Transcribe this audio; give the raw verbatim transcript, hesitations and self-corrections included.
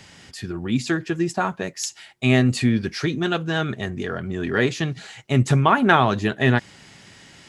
to the research of these topics and to the treatment of them and their amelioration. And to my knowledge, and I